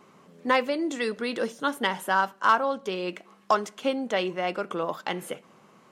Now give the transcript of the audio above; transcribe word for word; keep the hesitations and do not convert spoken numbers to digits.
Na i fynd rhywbryd wythnos nesaf ar ôl deg ond cyn deuddeg o'r gloch yn sicr.